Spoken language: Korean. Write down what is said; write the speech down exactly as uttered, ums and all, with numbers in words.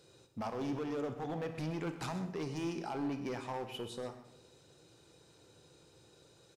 나로 입을 열어 복음의 비밀을 담대히 알리게 하옵소서.